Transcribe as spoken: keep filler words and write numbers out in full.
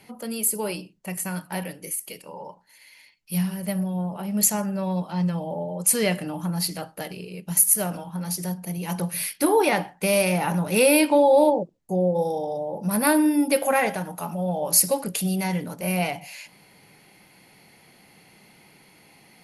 本当にすごいたくさんあるんですけど、いやーでも、あゆむさんの、あの、通訳のお話だったり、バスツアーのお話だったり、あと、どうやって、あの、英語を、こう、学んでこられたのかも、すごく気になるので、